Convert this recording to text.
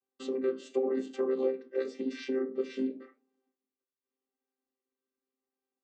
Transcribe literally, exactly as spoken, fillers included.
some good stories to relate as he sheared the sheep.